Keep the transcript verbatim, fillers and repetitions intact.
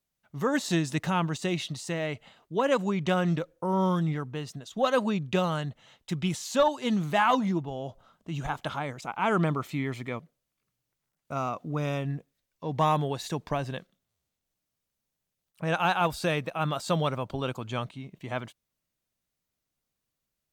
versus the conversation to say, what have we done to earn your business? What have we done to be so invaluable that you have to hire us? I remember a few years ago uh, when Obama was still president. And I, I'll say that I'm a, somewhat of a political junkie, if you haven't